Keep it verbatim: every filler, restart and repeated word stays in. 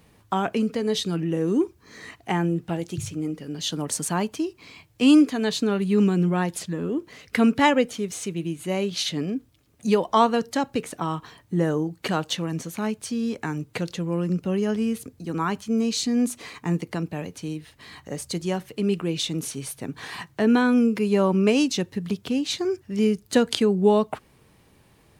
are international law and politics in international society, international human rights law, comparative civilization. Your other topics are law, culture and society, and cultural imperialism, United Nations, and the comparative uh, study of immigration system. Among your major publications, the Tokyo War